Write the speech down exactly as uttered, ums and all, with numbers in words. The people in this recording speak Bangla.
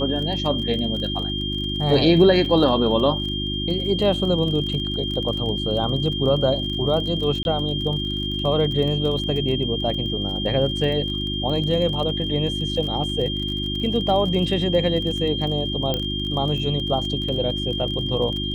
প্রয়োজনে সব ড্রেনের মধ্যে ফেলায়। তো এইগুলা কি করলে হবে বলো? এটা আসলে বন্ধু ঠিক একটা কথা বলছো। আমি যে পুরা পুরা যে দোষটা আমি একদম শহরের ড্রেনেজ ব্যবস্থাকে দিয়ে দিব তা কিন্তু না। দেখা যাচ্ছে অনেক জায়গায় ভালো একটা ড্রেনেজ সিস্টেম আছে, কিন্তু তাও দিন শেষে দেখা যাইতেছে এখানে তোমার মানুষজনই প্লাস্টিক ফেলে রাখছে। তারপর ধরো